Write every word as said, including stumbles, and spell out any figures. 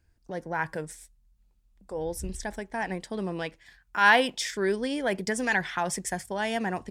like lack of goals and stuff like that. And I told him, I'm like, I truly, like, it doesn't matter how successful I am. I don't think